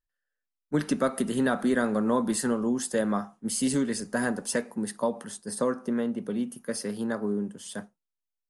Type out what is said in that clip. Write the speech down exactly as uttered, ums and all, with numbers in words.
Multipakkide hinnapiirang on Noobi sõnul uus teema, mis sisuliselt tähendab sekkumist kaupluste sortimendipoliitikasse ja hinnakujundusse.